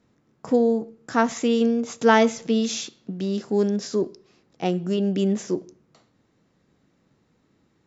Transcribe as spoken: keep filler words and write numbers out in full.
Kuih Kaswi Sliced Fish Bee Hoon Soup and Green Bean Soup